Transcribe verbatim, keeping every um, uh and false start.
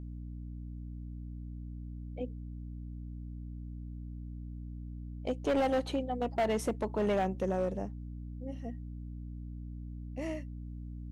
Es, es que el halo chino me parece poco elegante, la verdad.